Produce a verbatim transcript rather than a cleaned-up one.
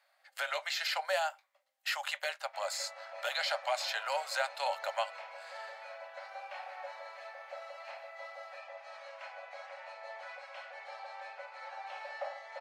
ולא מי ששומע שהוא קיבל את הפרס. ברגע שהפרס שלו, זה התואר, גמרנו.